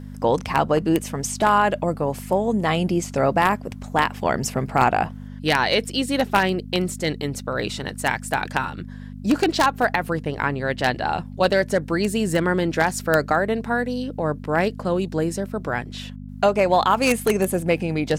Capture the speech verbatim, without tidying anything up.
gold cowboy boots from Staud, or go full nineties throwback with platforms from Prada. Yeah, it's easy to find instant inspiration at Saks dot com. You can shop for everything on your agenda, whether it's a breezy Zimmermann dress for a garden party or a bright Chloe blazer for brunch. Okay, well, obviously this is making me just